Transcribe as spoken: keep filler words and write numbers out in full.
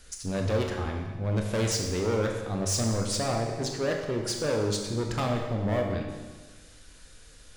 In the daytime, when the face of the Earth on the sunward side is directly exposed to the atomic bombardment.